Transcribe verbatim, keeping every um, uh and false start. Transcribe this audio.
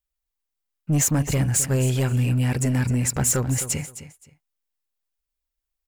несмотря на свои явные неординарные способности.